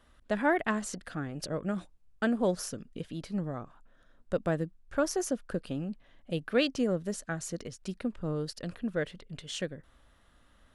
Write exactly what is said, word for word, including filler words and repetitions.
The hard acid kinds are no, unwholesome if eaten raw, but by the process of cooking, a great deal of this acid is decomposed and converted into sugar.